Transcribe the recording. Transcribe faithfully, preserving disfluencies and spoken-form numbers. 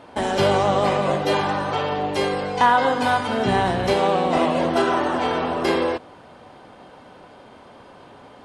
Out of nothing at all.